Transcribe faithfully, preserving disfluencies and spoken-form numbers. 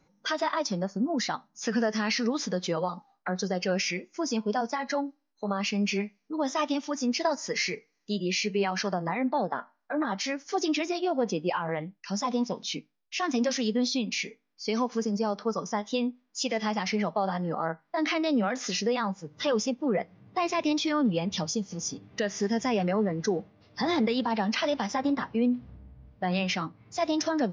他在爱犬的坟墓上，此刻的他是如此的绝望。而就在这时，父亲回到家中，后妈深知，如果夏天父亲知道此事，弟弟势必要受到男人暴打，而哪知父亲直接越过姐弟二人，朝夏天走去，上前就是一顿训斥。随后父亲就要拖走夏天，气得他想伸手暴打女儿，但看见女儿此时的样子，他有些不忍，但夏天却用语言挑衅父亲。这次他再也没有忍住，狠狠的一巴掌差点把夏天打晕。晚宴上，夏天穿着